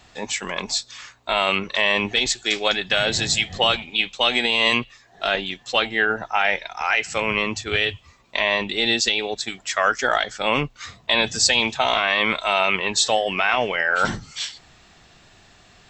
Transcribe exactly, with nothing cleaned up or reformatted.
instruments. Um, and basically what it does is you plug you plug it in, uh, you plug your I, iPhone into it, and it is able to charge your iPhone and at the same time um, install malware